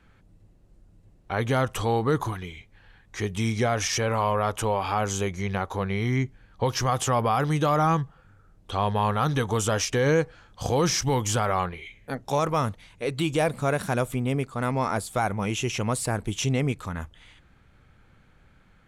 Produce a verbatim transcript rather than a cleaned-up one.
اگر توبه کنی که دیگر شرارت و هرزگی نکنی، حکمت را بر می دارم تا مانند گذشته خوش بگذرانی. قربان، دیگر کار خلافی نمی کنم و از فرمایش شما سرپیچی نمی کنم.